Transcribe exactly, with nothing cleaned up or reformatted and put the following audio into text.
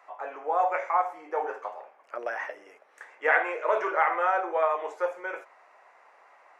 الواضحة في دولة قطر. الله يحييك. يعني رجل أعمال ومستثمر